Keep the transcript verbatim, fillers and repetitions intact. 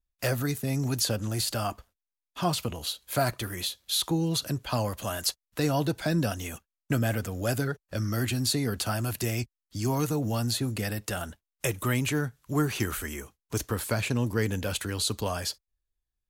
everything would suddenly stop. Hospitals, factories, schools, and power plants, they all depend on you. No matter the weather, emergency, or time of day, you're the ones who get it done. At Grainger, we're here for you with professional-grade industrial supplies.